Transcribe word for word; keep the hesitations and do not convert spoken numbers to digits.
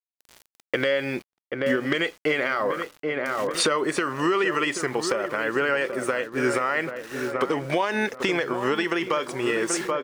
and then and then your minute in hour in hour. So it's a really really simple setup, and I really like the design. But the one thing that really really bugs me is